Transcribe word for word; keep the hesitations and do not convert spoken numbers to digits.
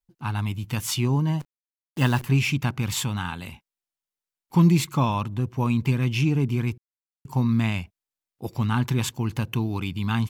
alla meditazione e alla crescita personale. Con Discord puoi interagire direttamente con me o con altri ascoltatori di Mindful